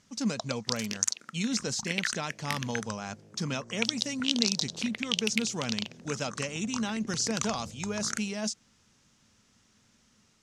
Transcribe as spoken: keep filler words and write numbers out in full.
Ultimate no-brainer. Use the Stamps dot com mobile app to mail everything you need to keep your business running with up to eighty-nine percent off U S P S